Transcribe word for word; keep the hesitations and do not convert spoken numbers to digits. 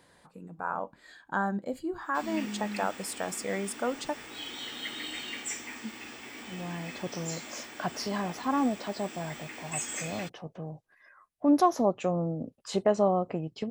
talking about. Um, if you haven't checked out the Stress series, go check. 정말 저도 같이 할 사람을 찾아봐야 될 것 같아요. 저도 혼자서 좀 집에서 이렇게 유튜브